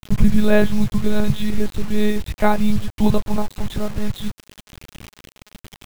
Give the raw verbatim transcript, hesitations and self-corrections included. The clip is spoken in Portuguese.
Um privilégio muito grande receber esse carinho de toda a nação Tiradentes.